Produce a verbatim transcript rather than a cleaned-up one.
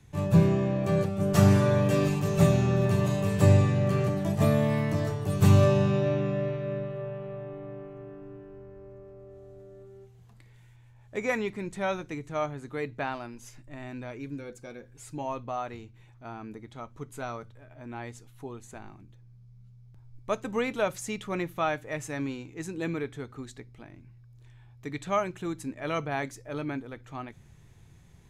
Again, you can tell that the guitar has a great balance, and uh, even though it's got a small body, um, the guitar puts out a, a nice full sound. But the Breedlove C twenty-five S M E isn't limited to acoustic playing. The guitar includes an L R Baggs Element electronic.